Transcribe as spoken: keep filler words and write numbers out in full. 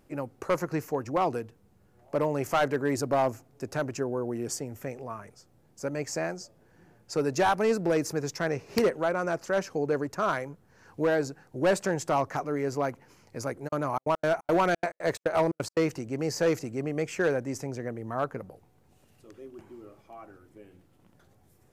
you know, perfectly forge welded, but only five degrees above the temperature where we're seeing faint lines. Does that make sense? So the Japanese bladesmith is trying to hit it right on that threshold every time, whereas Western style cutlery is like, is like no, no, I want, a, I want an extra element of safety. Give me safety. Give me, make sure that these things are going to be marketable. So they would do it hotter than